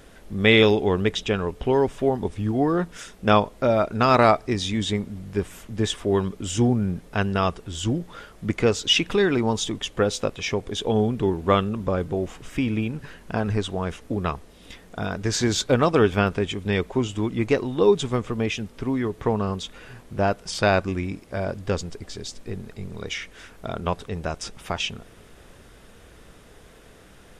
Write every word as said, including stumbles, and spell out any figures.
male or mixed general plural form of your. Now, uh, Nara is using the f this form zun and not zu, because she clearly wants to express that the shop is owned or run by both Filin and his wife Una. Uh, this is another advantage of Neokusdur. You get loads of information through your pronouns that sadly uh, doesn't exist in English, uh, not in that fashion.